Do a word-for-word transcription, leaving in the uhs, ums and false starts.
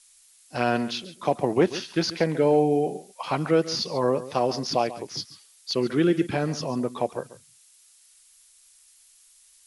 And copper width, this can go hundreds or thousand cycles. So it really depends on the copper.